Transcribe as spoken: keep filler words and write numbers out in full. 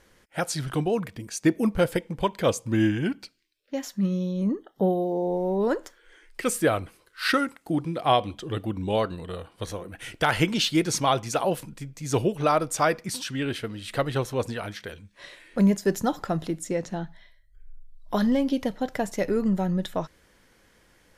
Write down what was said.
Herzlich willkommen bei Ungedings, dem unperfekten Podcast mit Jasmin und Christian. Schönen guten Abend oder guten Morgen oder was auch immer. Da hänge ich jedes Mal. Diese, Auf- die, diese Hochladezeit ist schwierig für mich. Ich kann mich auf sowas nicht einstellen. Und jetzt wird es noch komplizierter. Online geht der Podcast ja irgendwann Mittwoch.